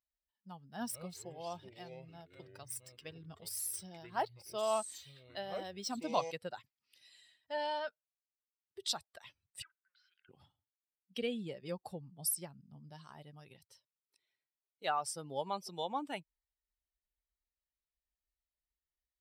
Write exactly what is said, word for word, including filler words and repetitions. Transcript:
navnet skal få en podcastkveld med oss her, så eh, vi kommer tilbake til det. Eh, budsjettet, fjorten kilo. Greier vi å komme oss gjennom det her, Margret? Ja, så må man, så må man tenke.